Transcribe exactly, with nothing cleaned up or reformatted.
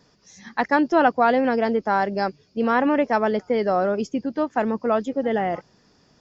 accanto alla quale una grande targa di marmo recava lettere d'oro: Istituto Farmacologico della R